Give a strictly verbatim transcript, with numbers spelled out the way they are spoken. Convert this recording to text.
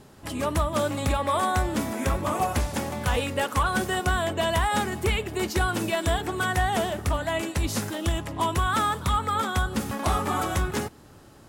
Yomon yomon yomon qayda qoldi va'dalar, tegdi jonga nag'malar, qolay ish qilib omon omon omon.